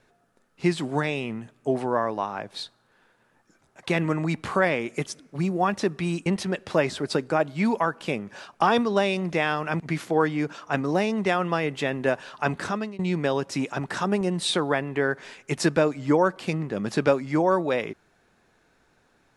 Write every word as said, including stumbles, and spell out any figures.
His reign over our lives. Again, when we pray, it's we want to be intimate place where it's like, God, you are king. I'm laying down, I'm before you, I'm laying down my agenda, I'm coming in humility, I'm coming in surrender. It's about your kingdom, it's about your way.